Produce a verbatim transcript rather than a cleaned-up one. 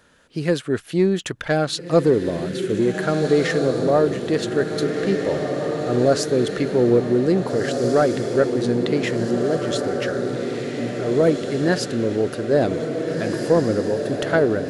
He has refused to pass other laws for the accommodation of large districts of people, unless those people would relinquish the right of representation in the legislature, a right inestimable to them and formidable to tyrants.